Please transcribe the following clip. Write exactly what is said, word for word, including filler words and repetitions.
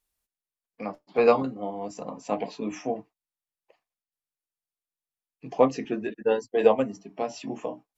Non, Spider-Man, non, c'est un, c'est un perso de fou. Le problème, c'est que le, le dernier Spider-Man, il était pas si ouf, hein.